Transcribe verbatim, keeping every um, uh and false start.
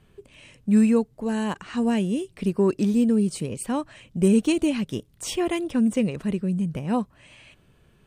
뉴욕과 하와이 그리고 일리노이주에서 네 개 대학이 치열한 경쟁을 벌이고 있는데요.